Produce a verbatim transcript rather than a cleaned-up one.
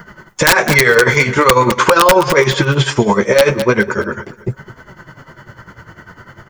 That year, he drove twelve races for Ed Whittaker.